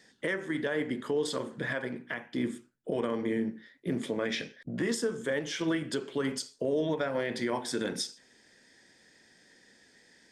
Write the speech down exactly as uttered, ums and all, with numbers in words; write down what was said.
every day because of having active autoimmune inflammation. This eventually depletes all of our antioxidants.